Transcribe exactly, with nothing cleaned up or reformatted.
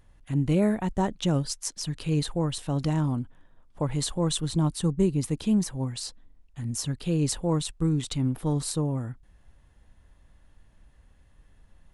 And there at that jousts Sir Kay's horse fell down, for his horse was not so big as the king's horse, and Sir Kay's horse bruised him full sore.